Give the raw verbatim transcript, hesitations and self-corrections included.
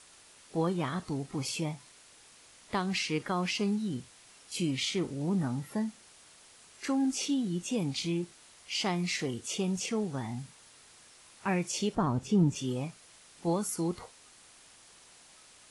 伯牙独不宣。当时高深异，举世无能分。终期一见之，山水千秋闻。尔其宝境节，博俗土。